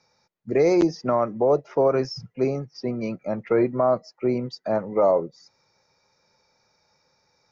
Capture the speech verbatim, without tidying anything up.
Gray is known both for his clean singing and trademark screams and growls.